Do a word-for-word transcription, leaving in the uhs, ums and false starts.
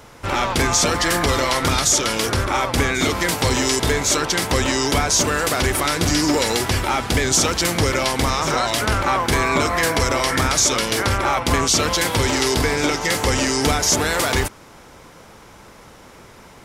I've been searching with all my soul. I've been looking for you, been searching for you. I swear I'll find you, oh. I've been searching with all my heart. I've been looking with all my soul. I've been searching for you, been looking for you. I swear I'll